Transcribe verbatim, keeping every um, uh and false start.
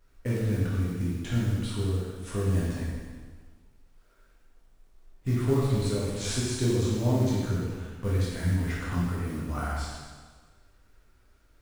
Evidently the turnips were fermenting. He forced himself to sit still as long as he could, but his anguish conquered him at last.